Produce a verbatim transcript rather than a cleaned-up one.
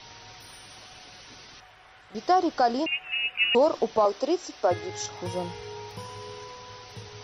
Виталий Калинин упал, тридцать погибших уже.